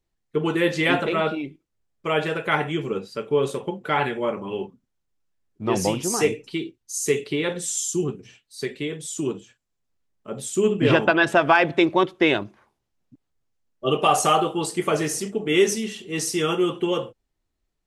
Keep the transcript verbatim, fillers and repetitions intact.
Eu mudei a dieta pra, Entendi. pra dieta carnívora, sacou? Eu só como carne agora, maluco. E Não, bom assim, demais. sequei, sequei absurdos. Sequei absurdos. Absurdo E já tá mesmo. nessa vibe tem quanto tempo? Ano passado eu consegui fazer cinco meses. Esse ano eu tô